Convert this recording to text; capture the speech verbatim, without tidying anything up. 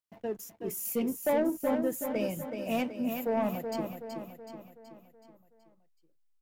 is simple to understand and informative.